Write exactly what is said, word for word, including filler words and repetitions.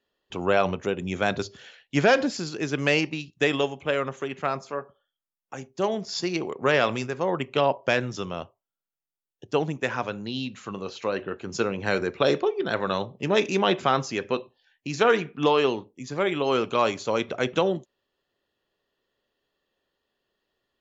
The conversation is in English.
to Real Madrid and Juventus. Juventus is, is a maybe. They love a player on a free transfer. I don't see it with Real. I mean, they've already got Benzema. I don't think they have a need for another striker considering how they play, but you never know. He might he might fancy it, but he's very loyal. He's a very loyal guy, so I, I don't